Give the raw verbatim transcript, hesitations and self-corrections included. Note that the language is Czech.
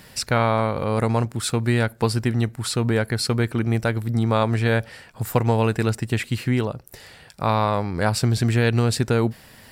Dneska Roman působí, jak pozitivně působí, jak je v sobě klidný, tak vnímám, že ho formovaly tyhle ty těžké chvíle. A já si myslím, že jedno, jestli to je